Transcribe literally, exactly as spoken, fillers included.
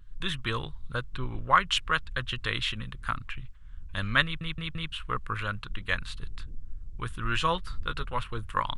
This bill led to widespread agitation in the country, and many N I Ps were presented against it, with the result that it was withdrawn.